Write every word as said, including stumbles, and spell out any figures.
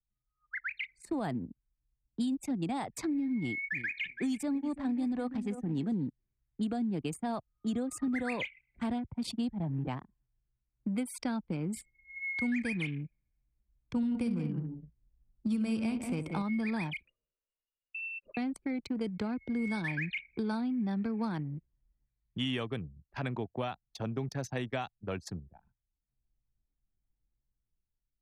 수원, 인천이나 청량리, 의정부 방면으로 가실 손님은 이번 역에서 일 호선으로 갈아타시기 바랍니다. This stop is 동대문. 동대문. You may exit on the left. Transfer to the dark blue line, line number one. 이 역은 타는 곳과 전동차 사이가 넓습니다.